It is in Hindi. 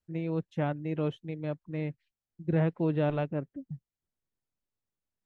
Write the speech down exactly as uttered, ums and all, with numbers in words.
अपनी वो चांदनी रोशनी में अपने ग्रह को उजाला करते हैं।